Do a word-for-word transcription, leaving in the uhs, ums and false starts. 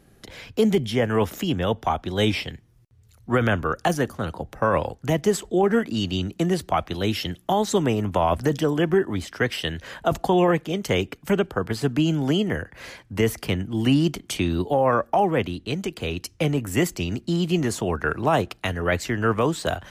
in the general female population. Remember, as a clinical pearl, that disordered eating in this population also may involve the deliberate restriction of caloric intake for the purpose of being leaner. This can lead to or already indicate an existing eating disorder like anorexia nervosa,